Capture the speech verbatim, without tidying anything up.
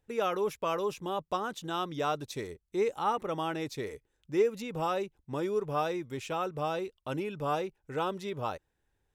મારી આડોશ પાડોશમાં પાંચ નામ યાદ છે એ આ પ્રમાણે છે દેવજીભાઈ મયૂરભાઈ વિશાલભાઈ અનિલભાઈ રામજીભાઈ